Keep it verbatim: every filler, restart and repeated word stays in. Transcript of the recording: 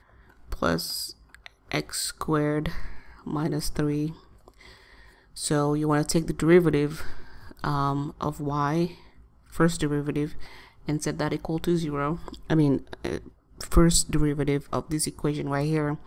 plus x squared minus three. So you want to take the derivative um, of y, first derivative, and set that equal to zero. I mean, uh, first derivative of this equation right here,